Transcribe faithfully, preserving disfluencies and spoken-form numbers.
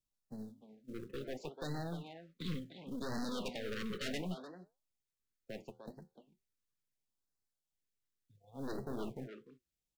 बिल्कुल कर सकते हैं, जो हमने बताया बता देना, कर सकते हैं। हाँ बिल्कुल बिल्कुल बिल्कुल